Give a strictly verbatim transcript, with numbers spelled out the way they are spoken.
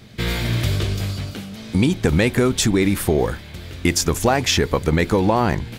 Meet the Mako two eighty-four. It's the flagship of the Mako line